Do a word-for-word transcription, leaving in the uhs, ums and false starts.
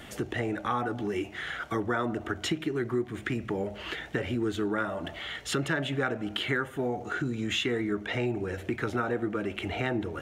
the pain audibly around the particular group of people that he was around. Sometimes you got to be careful who you share your pain with, because not everybody can handle it.